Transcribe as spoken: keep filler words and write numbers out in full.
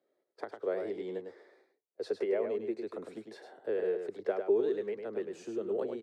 Tak skal du have, Helene. Altså, det er jo en indviklet konflikt, øh, fordi der er både elementer mellem syd og nord i,